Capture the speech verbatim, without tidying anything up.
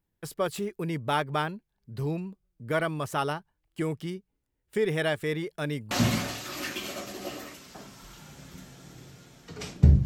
त्यसपछि उनी बागबान, धुम, गरम मसाला, क्यों की, फिर हेरा फेरी अनि